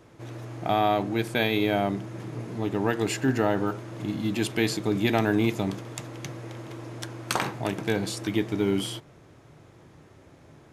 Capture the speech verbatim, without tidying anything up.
uh, with a um, like a regular screwdriver. You, you just basically get underneath them like this to get to those